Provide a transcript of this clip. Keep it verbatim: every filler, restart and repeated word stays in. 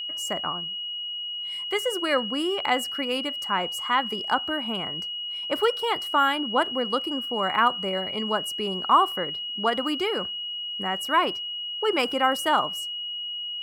set on. This is where we as creative types have the upper hand. If we can't find what we're looking for out there in what's being offered, what do we do? That's right, we make it ourselves.